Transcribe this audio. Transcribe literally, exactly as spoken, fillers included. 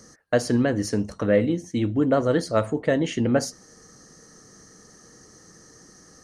Aselmad-is n teqbaylit yewwi nnaḍer-is ɣef ukanic n Mass.